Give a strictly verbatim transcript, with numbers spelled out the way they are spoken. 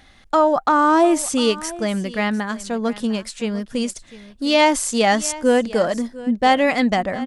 Oh, I see, exclaimed the Grand Master, looking extremely pleased. Yes, yes, good, good. Better and better.